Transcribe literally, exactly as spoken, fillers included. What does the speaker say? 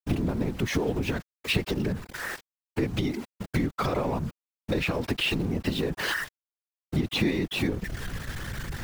bilmem ne duşu olacak şekilde ve bir büyük karavan beş altı kişinin yeteceği yetiyor yetiyor.